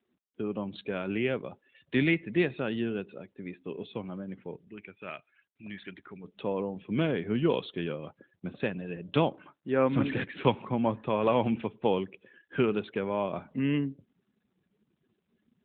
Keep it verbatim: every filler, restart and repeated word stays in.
hur de ska leva. Det är lite det så här djurrättsaktivister och sådana människor brukar säga. Ni ska inte komma och tala om för mig hur jag ska göra. Men sen är det de ja, men... som ska liksom komma och tala om för folk hur det ska vara. Mm.